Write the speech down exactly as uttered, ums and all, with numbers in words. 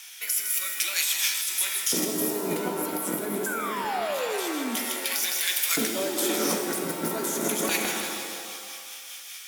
Vergleich zu meinem